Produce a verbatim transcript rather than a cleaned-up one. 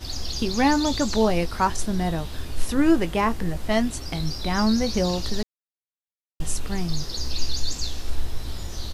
He ran like a boy across the meadow, through the gap in the fence, and down the hill to the spring.